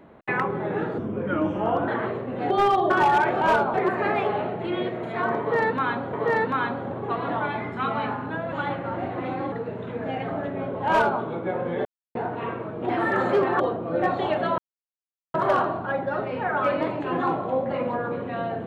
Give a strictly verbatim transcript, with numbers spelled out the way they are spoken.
Whoa! Up. Come on, come on. Come on. Oh, wait. Oh. I don't care how old they were because